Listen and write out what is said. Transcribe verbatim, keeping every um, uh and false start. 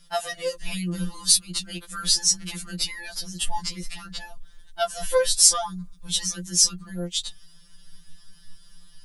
of a new pain removal speech make verses and give material to the twentieth canto of the first song, which is of the submerged.